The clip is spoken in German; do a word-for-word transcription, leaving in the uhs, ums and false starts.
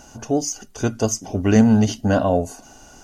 Autos tritt das Problem nicht mehr auf.